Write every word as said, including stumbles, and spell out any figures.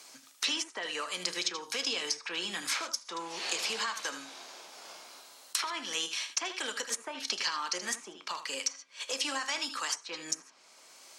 Please show your individual video screen and footstool if you have them. Finally, take a look at the safety card in the seat pocket if you have any questions.